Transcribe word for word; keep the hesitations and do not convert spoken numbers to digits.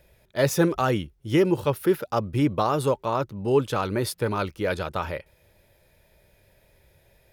S M آئی یہ مخفف اب بھی بعض اوقات بول چال میں استعمال کیا جاتا ہے۔